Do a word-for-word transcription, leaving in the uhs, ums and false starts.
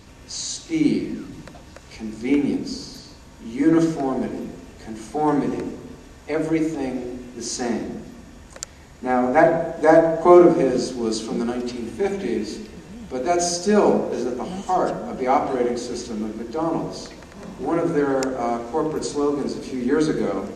speed, convenience, uniformity, conformity, everything the same. Now, that, that quote of his was from the nineteen fifties, but that still is at the heart of the operating system of McDonald's. One of their uh, corporate slogans a few years ago